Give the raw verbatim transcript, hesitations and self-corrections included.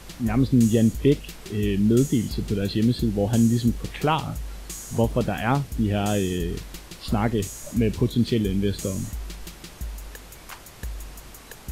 nærmest en Jan Bæk øh, meddelelse på deres hjemmeside, hvor han ligesom forklarer, hvorfor der er de her øh, snakke med potentielle investorer.